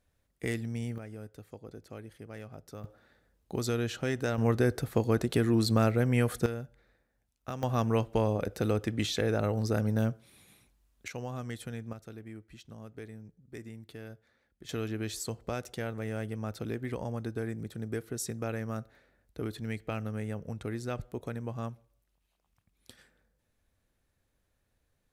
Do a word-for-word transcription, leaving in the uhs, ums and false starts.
علمی و یا اتفاقات تاریخی و یا حتی گزارش‌هایی در مورد اتفاقاتی که روزمره میفته، اما همراه با اطلاعات بیشتری در اون زمینه. شما هم میتونید مطالبی رو پیشنهاد برین بدین که بشه راجبش صحبت کرد و یا اگه مطالبی رو آماده دارید میتونید بفرستید برای من تا بتونیم یک برنامه‌ای هم اونطوری ضبط بکنیم با هم.